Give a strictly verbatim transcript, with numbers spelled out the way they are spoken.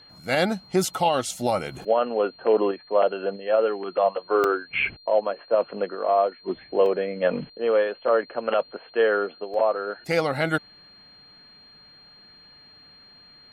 Then his car's flooded. One was totally flooded and the other was on the verge. All my stuff in the garage was floating, and anyway, it started coming up the stairs, the water. Taylor Hendricks